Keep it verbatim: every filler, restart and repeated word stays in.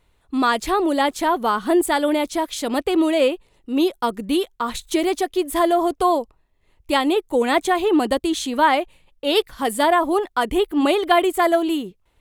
माझ्या मुलाच्या वाहन चालवण्याच्या क्षमतेमुळे मी अगदी आश्चर्यचकित झालो होतो! त्याने कोणाच्याही मदतीशिवाय एक हजाराहून अधिक मैल गाडी चालवली!